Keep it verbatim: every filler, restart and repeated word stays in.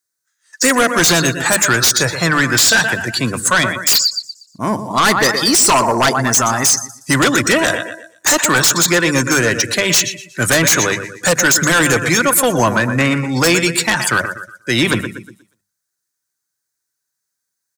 They represented Petrus to Henry the Second, the King of France. Oh, I bet he saw the light in his eyes. He really did. Petrus was getting a good education. Eventually, Petrus married a beautiful woman named Lady Catherine. They even